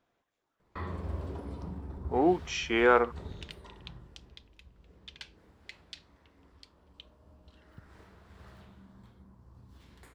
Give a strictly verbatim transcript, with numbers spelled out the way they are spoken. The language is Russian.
Учер.